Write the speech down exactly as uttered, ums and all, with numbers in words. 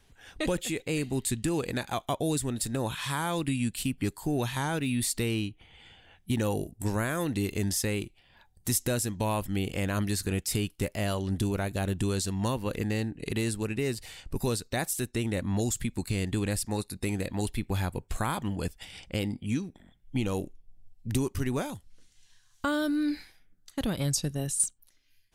but you're able to do it. And I, I always wanted to know, how do you keep your cool? How do you stay, you know, grounded and say, this doesn't bother me and I'm just going to take the L and do what I got to do as a mother. And then it is what it is, because that's the thing that most people can't do. And that's most the thing that most people have a problem with. And you, you know, do it pretty well. Um, how do I answer this?